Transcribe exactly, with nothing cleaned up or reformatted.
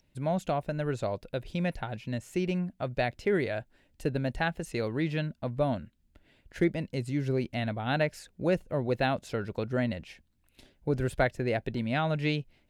is most often the result of hematogenous seeding of bacteria to the metaphyseal region of bone. Treatment is usually antibiotics with or without surgical drainage. With respect to the epidemiology,